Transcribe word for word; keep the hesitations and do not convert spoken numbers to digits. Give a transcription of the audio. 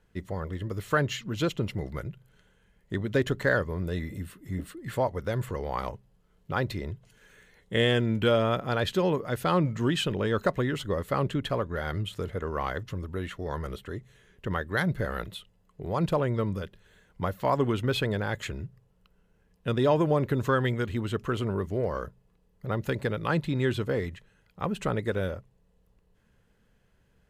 the Foreign Legion, but the French resistance movement, he, they took care of him. They, he, he, he fought with them for a while, nineteen. And uh, and I still, I found recently, or a couple of years ago, I found two telegrams that had arrived from the British War Ministry to my grandparents, one telling them that my father was missing in action, and the other one confirming that he was a prisoner of war. And I'm thinking at nineteen years of age, I was trying to get a